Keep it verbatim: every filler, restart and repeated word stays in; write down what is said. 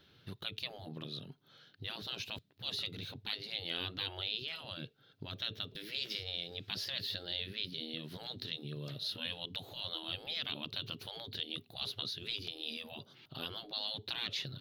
Каким образом? Дело в том, что после грехопадения Адама и Евы вот это видение, непосредственное видение внутреннего своего духовного мира, вот этот внутренний космос, видение его, оно было утрачено.